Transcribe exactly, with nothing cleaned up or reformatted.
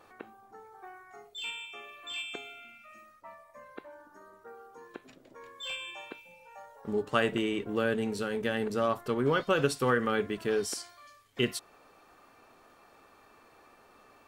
And we'll play the learning zone games after. We won't play the story mode because it's